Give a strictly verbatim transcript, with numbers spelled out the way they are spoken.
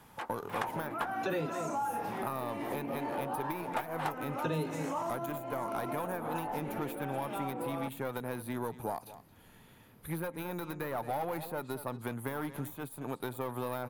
or like smack. Tres. Um, and, and, and to me, I have no interest. Tres. I just don't. I don't have any interest in watching a T V show that has zero plot. Because at the end of the day, I've always said this, I've been very consistent with this over the last